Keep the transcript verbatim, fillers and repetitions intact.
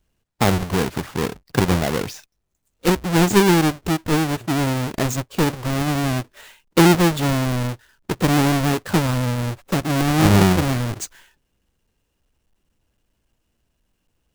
I'm grateful for it. Could have been that worse. It resonated deeply with me as a kid growing up in Virginia with the non-white colonial, that non-white